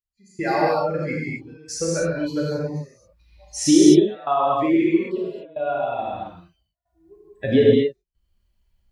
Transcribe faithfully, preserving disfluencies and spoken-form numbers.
oficial da Prefeitura de Santa Cruz da Conceição. Sim, a veículo que havia